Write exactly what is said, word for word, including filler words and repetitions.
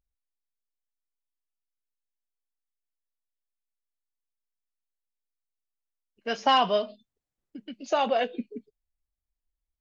صعبة. صعبة أوي.